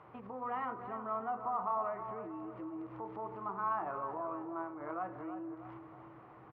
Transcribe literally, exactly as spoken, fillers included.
He bore out some run up a holler tree to me, put to my high, while in my mirror I dreamed.